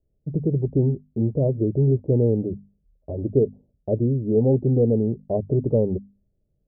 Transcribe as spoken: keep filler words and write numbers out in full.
Ticket booking ఇంకా waiting లిస్ట్లోనే ఉంది, అందుకే అది ఏమవుతుందోనని ఆతృతగా ఉంది.